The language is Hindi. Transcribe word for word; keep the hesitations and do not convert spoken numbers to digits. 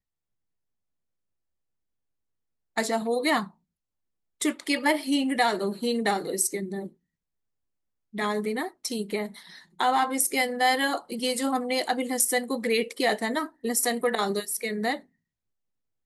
अच्छा हो गया। चुटकी भर हींग डाल दो, हींग डाल दो इसके अंदर। डाल देना, ठीक है। अब आप इसके अंदर ये जो हमने अभी लहसुन को ग्रेट किया था ना, लहसुन को डाल दो इसके अंदर।